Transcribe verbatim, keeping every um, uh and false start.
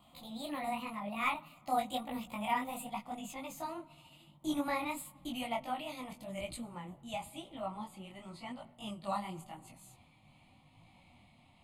escribir, no lo dejan hablar, todo el tiempo nos están grabando, es decir, las condiciones son inhumanas y violatorias de nuestros derechos humanos. Y así lo vamos a seguir denunciando en todas las instancias.